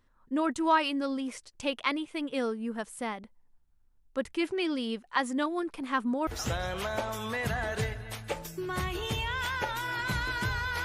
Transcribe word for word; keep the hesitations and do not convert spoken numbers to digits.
nor do I in the least take anything ill you have said. But give me leave, as no one can have more